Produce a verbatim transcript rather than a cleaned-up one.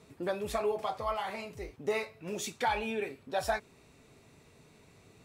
Enviando un saludo para toda la gente de Música Libre. Ya saben.